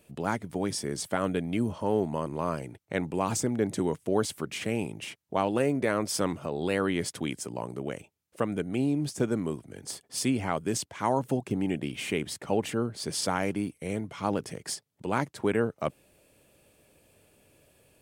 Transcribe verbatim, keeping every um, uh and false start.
Black voices found a new home online and blossomed into a force for change while laying down some hilarious tweets along the way. From the memes to the movements, see how this powerful community shapes culture, society, and politics. Black Twitter up.